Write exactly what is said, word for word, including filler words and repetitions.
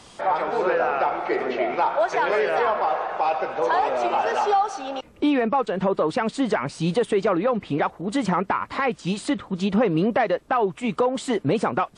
全部的讲给停了，我想是要把把枕头陈局是休息你。议员抱枕头走向市长席，这睡觉的用品让胡志强打太极，试图击退民代的道具攻势，没想到